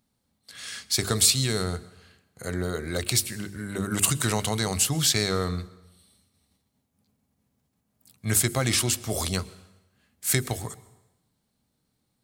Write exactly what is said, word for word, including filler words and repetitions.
C'est comme si euh, le, la question, le, le truc que j'entendais en dessous, c'est euh, ne fais pas les choses pour rien. Fais pour...